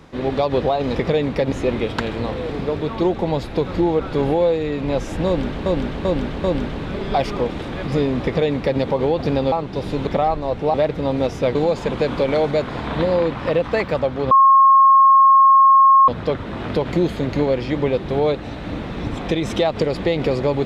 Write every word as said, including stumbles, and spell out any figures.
Galbūt laimė tikrai niekada nesirgė, aš nežinau. Galbūt trūkumas tokių Lietuvoje, nes, nu, nu, nu, nu, aišku, tikrai niekada nepagalvotų, nenulanto su krano vertinomės Lietuvos ir taip toliau, bet, nu, retai kada būna tokių sunkių varžybų Lietuvoje, trys, keturios, penkios galbūt